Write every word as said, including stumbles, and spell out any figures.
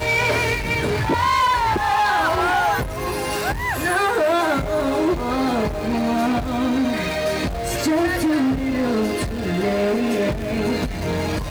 Just too little too late.